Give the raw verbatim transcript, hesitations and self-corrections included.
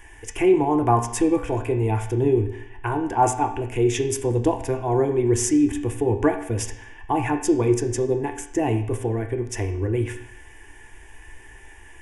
It came on about two o'clock in the afternoon, and as applications for the doctor are only received before breakfast, I had to wait until the next day before I could obtain relief.